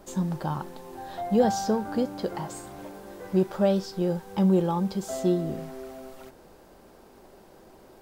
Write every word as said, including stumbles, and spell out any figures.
Awesome God, you are so good to us. We praise you and we long to see you.